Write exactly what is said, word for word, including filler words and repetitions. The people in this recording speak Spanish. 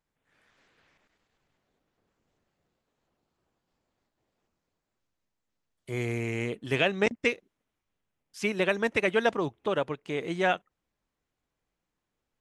Eh, legalmente, sí, legalmente cayó en la productora porque ella,